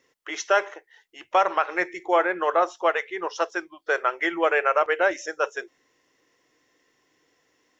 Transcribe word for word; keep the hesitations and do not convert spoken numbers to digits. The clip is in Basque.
Pistak ipar magnetikoaren noranzkoarekin osatzen duten angeluaren arabera izendatzen dira.